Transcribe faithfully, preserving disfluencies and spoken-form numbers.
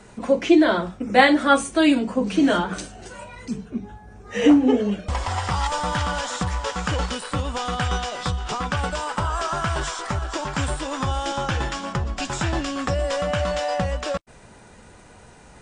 Kokina. Ben hastayım Kokina.